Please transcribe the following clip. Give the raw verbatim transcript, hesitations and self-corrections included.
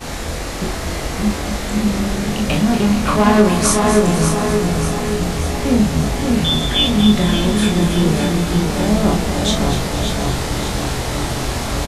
and inquiries came down from the